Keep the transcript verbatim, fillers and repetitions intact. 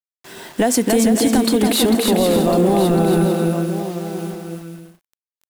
Là, c'était une petite introduction pour euh, vraiment... Euh,